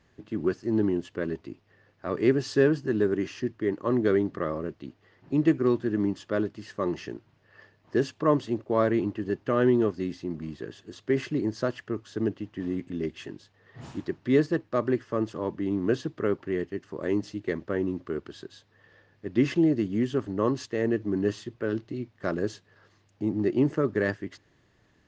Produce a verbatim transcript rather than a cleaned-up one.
within the municipality. However, service delivery should be an ongoing priority, integral to the municipality's function. This prompts inquiry into the timing of these imbizos, especially in such proximity to the elections. It appears that public funds are being misappropriated for A N C campaigning purposes. Additionally, the use of non-standard municipality colours in the infographics